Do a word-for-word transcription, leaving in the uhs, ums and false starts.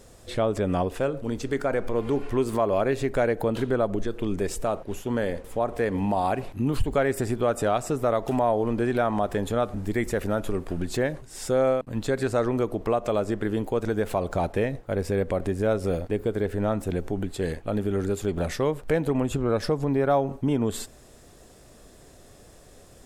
și alte în altfel, municipii care produc plus valoare și care contribuie la bugetul de stat cu sume foarte mari. Nu știu care este situația astăzi, dar acum o lună de zile am atenționat Direcția Finanțelor Publice să încerce să ajungă cu plata la zi privind cotele defalcate, care se repartizează de către finanțele publice la nivelul județului Brașov, pentru municipiul Brașov, unde erau minus